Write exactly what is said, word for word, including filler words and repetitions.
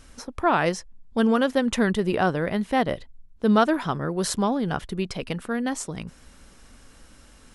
surprise when one of them turned to the other and fed it. The mother hummer was small enough to be taken for a nestling.